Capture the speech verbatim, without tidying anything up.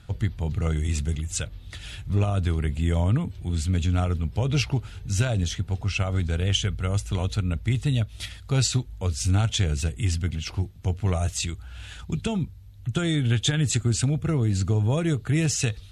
po broju izbeglica. Vlade u regionu, uz međunarodnu podršku, zajednički pokušavaju da reše preostala otvorena pitanja koja su od značaja za izbegličku populaciju. U tom, toj rečenici koju sam upravo izgovorio krije se